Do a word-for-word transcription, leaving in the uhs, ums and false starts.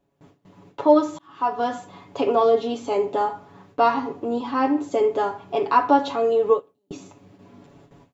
Post Harvest Technology Centre Bayanihan Centre and Upper Changi Road East